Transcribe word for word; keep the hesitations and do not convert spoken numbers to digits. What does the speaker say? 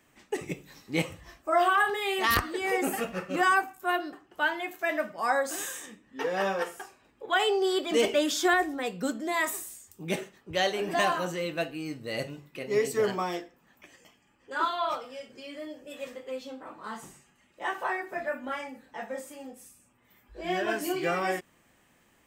Yeah. For how many years you are from family friend of ours? Yes. Why need invitation? My goodness. G galing na ako sa ibang event. Here's your mic. No, you, you didn't need invitation from us. You're a family friend of mine ever since. Yeah, yes, New Year.